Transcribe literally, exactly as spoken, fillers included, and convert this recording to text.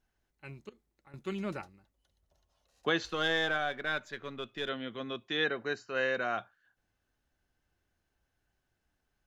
Ant- Antonino Danna. Questo era, grazie condottiero mio condottiero, questo era